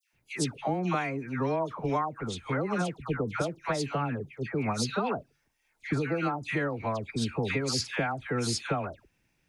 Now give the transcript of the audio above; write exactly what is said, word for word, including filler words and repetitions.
It's homemade. They're all cooperative. So everyone has to put the best price on it if they want to sell it. Because they're not sterile boxes, so they have a staff there to sell it.